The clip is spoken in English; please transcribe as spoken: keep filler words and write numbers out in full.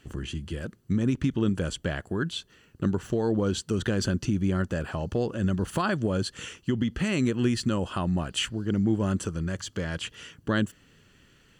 offers you get. Many people invest backwards. Number four was those guys on T V aren't that helpful. And number five was you'll be paying at least know how much. We're going to move on to the next batch. Brian,